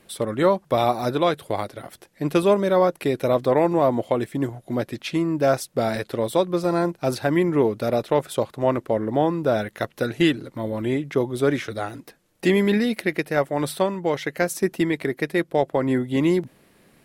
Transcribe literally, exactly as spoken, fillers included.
استرالیا به ادلاید خواهد رفت. انتظار می رود که طرفداران و مخالفین حکومت چین دست به اعتراضات بزنند. از همین رو در اطراف ساختمان پارلمان در کپیتال هیل موانع جاگذاری شدند. تیم ملی کریکت افغانستان با شکست تیم کریکت پاپوا نیوگینی